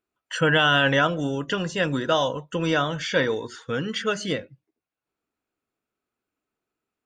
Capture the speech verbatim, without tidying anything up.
车站两股正线轨道中央设有存车线。